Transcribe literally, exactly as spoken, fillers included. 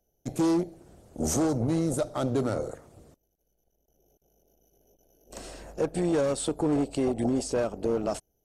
Mettez vos mises en demeure. Et puis, euh, ce communiqué du ministère de la